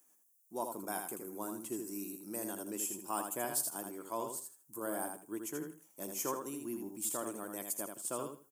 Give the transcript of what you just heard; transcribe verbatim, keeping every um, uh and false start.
Welcome back, everyone, to the Men on a Mission podcast. I'm your host, Brad Richard, and shortly we will be starting our next episode